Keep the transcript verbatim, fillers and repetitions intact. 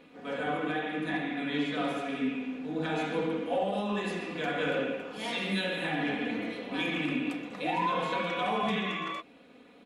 But I would like to thank Naresh Shastri, who has put all this together single-handedly, leading. And without him,